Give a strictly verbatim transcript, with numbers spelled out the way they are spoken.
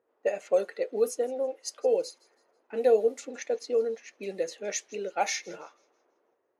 Der Erfolg der Ursendung ist groß, andere Rundfunkstationen spielen das Hörspiel rasch nach.